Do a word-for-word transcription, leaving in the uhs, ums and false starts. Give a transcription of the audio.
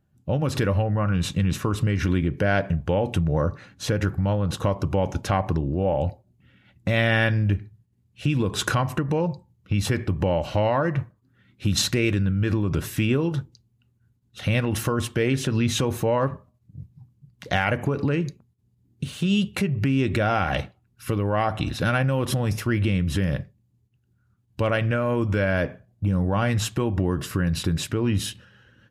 Almost hit a home run in his, in his first major league at bat in Baltimore. Cedric Mullins caught the ball at the top of the wall. And he looks comfortable. He's hit the ball hard. He stayed in the middle of the field. He's handled first base, at least so far, adequately. He could be a guy for the Rockies. And I know it's only three games in. But I know that, you know, Ryan Spilborghs, for instance, Spilly's